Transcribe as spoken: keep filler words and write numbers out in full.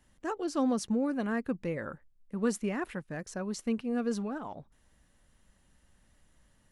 That was almost more than I could bear. It was the after effects I was thinking of as well.